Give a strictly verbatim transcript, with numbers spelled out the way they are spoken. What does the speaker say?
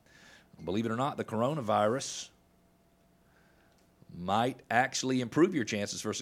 Believe it or not, the coronavirus might actually improve your chances for